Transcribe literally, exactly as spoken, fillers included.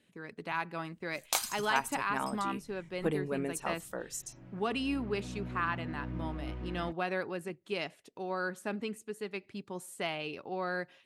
through it, the dad going through it. I like to ask moms who have been through things like this, first. What do you wish you had in that moment? You know, whether it was a gift or something specific people say, or